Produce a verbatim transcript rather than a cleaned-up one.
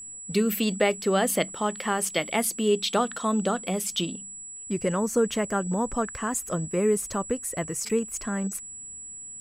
Do feedback to us at podcast at s b h dot com dot s g. You can also check out more podcasts on various topics at The Straits Times